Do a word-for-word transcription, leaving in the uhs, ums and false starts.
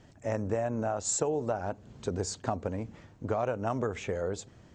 and then uh, sold that to this company, got a number of shares,